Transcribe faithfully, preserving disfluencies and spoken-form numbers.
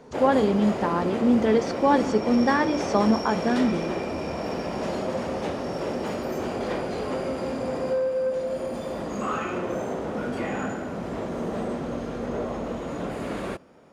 Scuole elementari, mentre le scuole secondarie sono a Dundee.